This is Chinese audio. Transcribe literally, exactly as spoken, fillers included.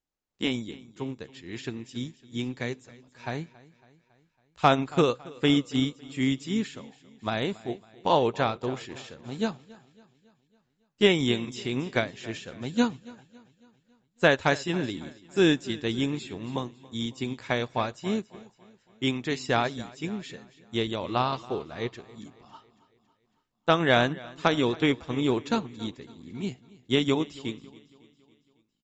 电影中的直升机应该怎么开？坦克、飞机、狙击手、埋伏、爆炸都是什么样的？电影情感是什么样的？在他心里，自己的英雄梦已经开花结果，秉着侠义精神，也要拉后来者一把。当然，他有对朋友仗义的一面，也有挺